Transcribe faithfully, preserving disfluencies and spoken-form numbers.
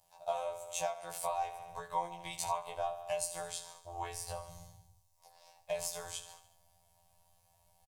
of chapter five, we're going to be talking about Esther's wisdom. Esther's